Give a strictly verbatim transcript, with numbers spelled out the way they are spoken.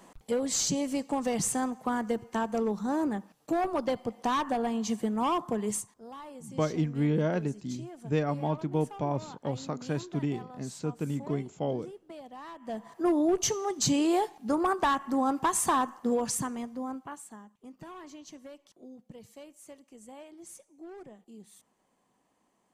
Eu estive conversando com a deputada Lohana. Como deputada lá em Divinópolis, lá existe But in reality, there are multiple paths of success today and certainly going forward. Liberada no último dia do mandato do ano passado, do orçamento do ano passado. Então a gente vê que o prefeito, se ele quiser, ele segura isso.